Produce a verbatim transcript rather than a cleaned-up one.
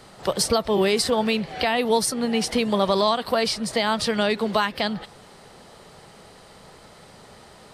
but slip away. So I mean, Gary Wilson and his team will have a lot of questions to answer now going back in.